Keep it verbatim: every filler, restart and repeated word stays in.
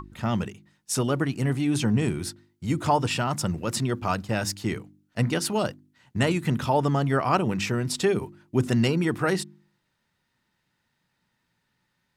comedy, celebrity interviews, or news, you call the shots on what's in your podcast queue. And guess what? Now you can call them on your auto insurance too with the Name Your Price.